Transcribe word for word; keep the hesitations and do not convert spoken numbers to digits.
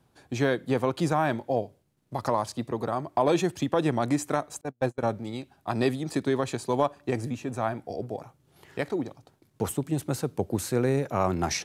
že je velký zájem o bakalářský program, ale že v případě magistra jste bezradný a nevím, cituji vaše slova, jak zvýšit zájem o obor. Jak to udělat? Postupně jsme se pokusili a našli